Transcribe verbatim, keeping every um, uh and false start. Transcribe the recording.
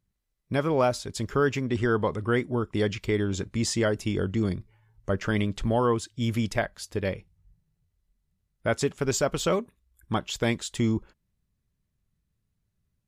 Nevertheless, it's encouraging to hear about the great work the educators at B C I T are doing by training tomorrow's E V techs today. That's it for this episode. Much thanks to